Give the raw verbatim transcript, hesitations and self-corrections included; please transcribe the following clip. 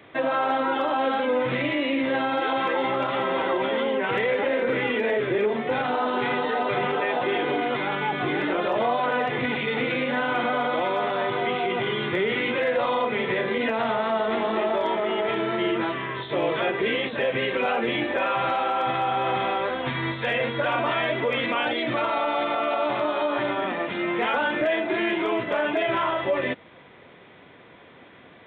Vive la vita senza mai qui mani in mano, canta in tutta Napoli.